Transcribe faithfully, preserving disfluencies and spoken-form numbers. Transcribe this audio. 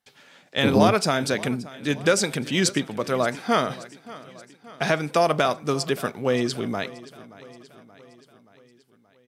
And mm-hmm. a lot of times that can, it doesn't confuse people, but they're like, huh, I haven't thought about those different ways we might